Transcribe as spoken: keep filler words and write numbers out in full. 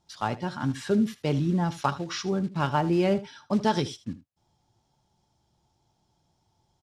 Freitag an fünf Berliner Fachhochschulen parallel unterrichten.